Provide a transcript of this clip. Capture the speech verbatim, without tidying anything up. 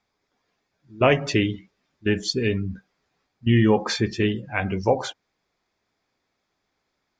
Lighty lives in New York City and Roxbury.